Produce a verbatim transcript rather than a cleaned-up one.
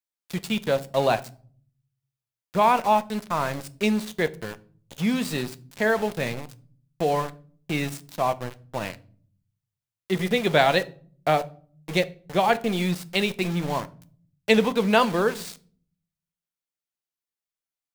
to teach us a lesson. God oftentimes in Scripture uses terrible things for his sovereign plan. If you think about it, uh, again, God can use anything he wants. In the book of Numbers,